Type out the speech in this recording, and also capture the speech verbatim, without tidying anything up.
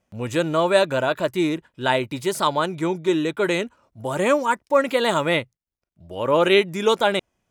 म्हज्या नव्या घराखातीर लायटीचें सामान घेवंक गेल्लेकडेन बरें वांटपण केलें हावें. बरो रेट दिलो ताणें.